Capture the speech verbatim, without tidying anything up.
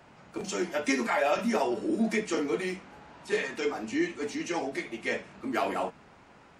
咁所以基督教有一啲又好激進嗰啲，即係對民主嘅主張好激烈嘅，咁又有。